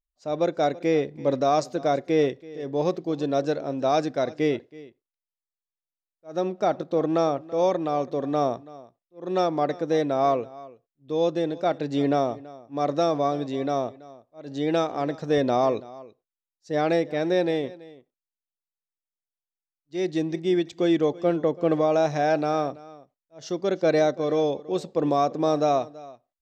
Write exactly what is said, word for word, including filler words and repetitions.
ਸਬਰ ਕਰਕੇ, ਬਰਦਾਸ਼ਤ ਕਰਕੇ ਤੇ ਬਹੁਤ ਕੁਝ ਨਜ਼ਰ ਅੰਦਾਜ਼ ਕਰਕੇ। ਕਦਮ ਘੱਟ ਤੁਰਨਾ, ਟੌਰ ਨਾਲ ਤੁਰਨਾ, ਤੁਰਨਾ ਮੜਕ ਦੇ ਨਾਲ, ਦੋ ਦਿਨ ਘੱਟ ਜੀਣਾ, ਮਰਦਾਂ ਵਾਂਗ ਜੀਣਾ, ਪਰ ਜੀਣਾ ਅਣਖ ਦੇ ਨਾਲ। ਸਿਆਣੇ ਕਹਿੰਦੇ ਨੇ, ਜੇ ਜ਼ਿੰਦਗੀ ਵਿੱਚ ਕੋਈ ਰੋਕਣ ਟੋਕਣ ਵਾਲਾ ਹੈ ਨਾ, ਤਾਂ ਸ਼ੁਕਰ ਕਰਿਆ ਕਰੋ ਉਸ ਪਰਮਾਤਮਾ ਦਾ